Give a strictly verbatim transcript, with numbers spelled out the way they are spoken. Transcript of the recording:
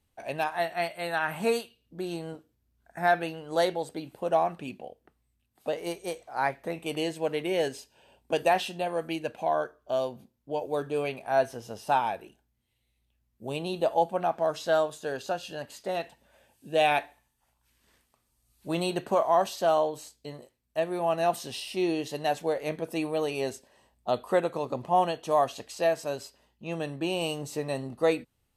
And I, I and I hate being having labels be put on people, but it, it I think it is what it is. But that should never be the part of what we're doing as a society. We need to open up ourselves to such an extent that we need to put ourselves in everyone else's shoes, and that's where empathy really is a critical component to our success as human beings and in great